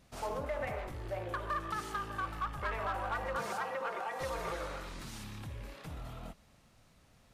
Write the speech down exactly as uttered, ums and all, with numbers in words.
Pemuda Bani Bani. Boleh masuk, anda boleh, anda boleh, anda boleh.